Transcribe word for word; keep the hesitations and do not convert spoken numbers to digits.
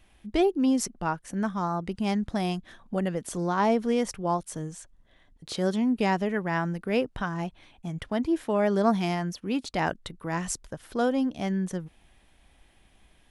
The big music box in the hall began playing one of its liveliest waltzes. The children gathered around the great pie, and twenty-four little hands reached out to grasp the floating ends of